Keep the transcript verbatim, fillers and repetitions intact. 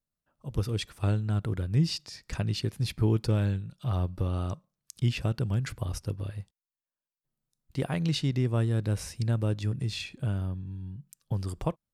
Ob es euch gefallen hat oder nicht, kann ich jetzt nicht beurteilen, aber ich hatte meinen Spaß dabei. Die eigentliche Idee war ja, dass Hinabaji und ich ähm, unsere Pod-